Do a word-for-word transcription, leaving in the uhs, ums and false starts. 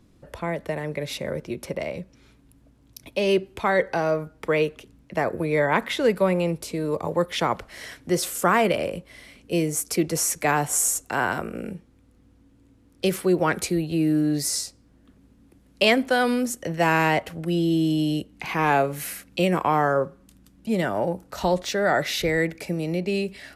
part that I'm going to share with you today. A part of Break that we are actually going into a workshop this Friday is to discuss um, if we want to use anthems that we have in our, you know, culture, our shared community